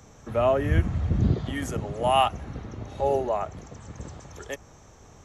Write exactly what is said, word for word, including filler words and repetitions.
Valued, use it a lot, whole lot.